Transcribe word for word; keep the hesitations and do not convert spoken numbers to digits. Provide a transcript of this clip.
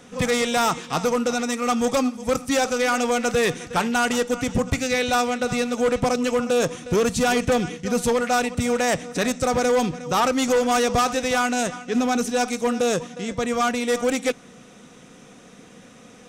പറ്റുകയില്ല. അതുകൊണ്ട് തന്നെ നിങ്ങളുടെ മുഖം വൃത്തിയാക്കുകയാണ് വേണ്ടത്, കണ്ണാടിയെ കുത്തി പൊട്ടിക്കുകയല്ല വേണ്ടത് എന്ന് കൂടി പറഞ്ഞുകൊണ്ട് തീർച്ചയായിട്ടും ഇത് സോളിഡാരിറ്റിയുടെ ചരിത്രപരവും ധാർമ്മികവുമായ ബാധ്യതയാണ് എന്ന് മനസ്സിലാക്കിക്കൊണ്ട് ഈ പരിപാടിയിലേക്ക് ഒരിക്കൽ